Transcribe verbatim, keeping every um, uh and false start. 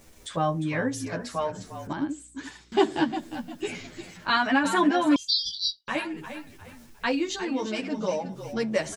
twelve years, twelve, years, twelve months. um, and I was telling Bill, I, I, I usually will make a goal like this.